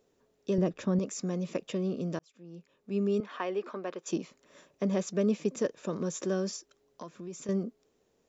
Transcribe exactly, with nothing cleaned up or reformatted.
electronics manufacturing industry remains highly competitive and has benefited from a slew of recent